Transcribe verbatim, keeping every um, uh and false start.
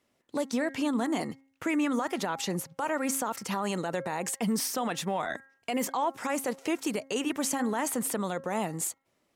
Like European linen, premium luggage options, buttery soft Italian leather bags, and so much more. And is all priced at fifty to eighty percent less than similar brands.